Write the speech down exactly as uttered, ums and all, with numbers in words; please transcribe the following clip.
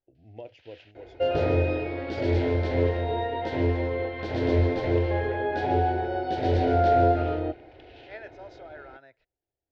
much, much more successful.